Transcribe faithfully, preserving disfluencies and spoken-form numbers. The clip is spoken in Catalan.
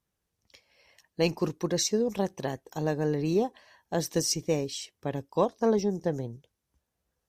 La incorporació d'un retrat a la galeria es decideix per acord de l'Ajuntament.